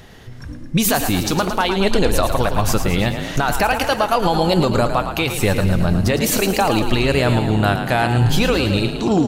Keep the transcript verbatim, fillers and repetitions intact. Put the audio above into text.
Bisa sih, cuman payungnya itu nggak bisa overlap maksudnya ya. Nah sekarang kita bakal ngomongin beberapa case ya teman-teman. Jadi seringkali player yang menggunakan hero ini itu